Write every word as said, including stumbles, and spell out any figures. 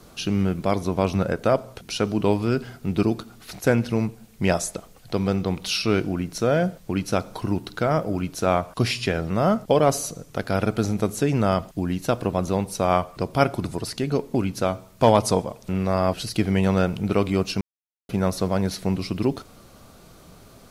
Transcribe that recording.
czym bardzo ważny etap przebudowy dróg w centrum miasta. To będą trzy ulice, ulica Krótka, ulica Kościelna oraz taka reprezentacyjna ulica prowadząca do Parku Dworskiego, ulica Pałacowa. Na wszystkie wymienione drogi otrzymają finansowanie z Funduszu Dróg.